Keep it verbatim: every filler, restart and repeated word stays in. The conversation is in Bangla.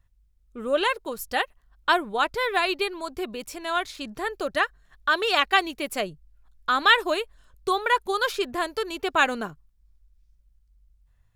রোলারকোস্টার আর ওয়াটার রাইডের মধ্যে বেছে নেওয়ার সিদ্ধান্তটা আমি একা নিতে চাই, আমার হয়ে তোমরা কোনও সিদ্ধান্ত নিতে পারো না।